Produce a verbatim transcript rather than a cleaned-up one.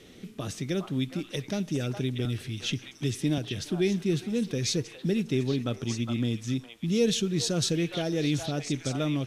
pasti gratuiti e tanti altri benefici destinati a studenti e studentesse meritevoli ma privi di mezzi. Gli E R S U di Sassari e Cagliari infatti per l'anno